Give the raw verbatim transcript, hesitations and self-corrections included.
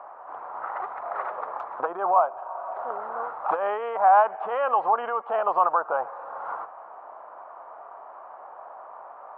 They did what? Candles. They had candles. What do you do with candles on a birthday?